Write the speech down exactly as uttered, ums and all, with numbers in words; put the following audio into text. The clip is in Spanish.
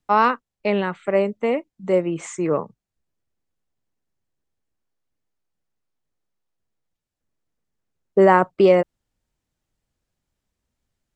A en la frente de visión. La piedra.